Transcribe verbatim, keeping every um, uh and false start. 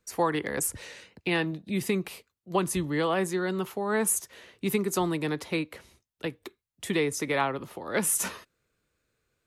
It's forty years. And you think once you realize you're in the forest, you think it's only going to take like two days to get out of the forest.